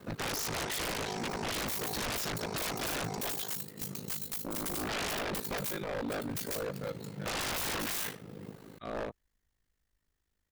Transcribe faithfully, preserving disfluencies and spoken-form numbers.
بعدين والله من شوية فعلا اه